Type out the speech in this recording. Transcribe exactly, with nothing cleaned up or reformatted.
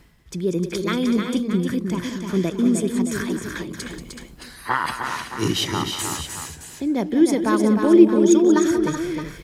die wir den kleinen, dicken Ritter von der Insel vertreiben könnte. Ha, ich hab's. Wenn der böse Baron Bolibo so lachte,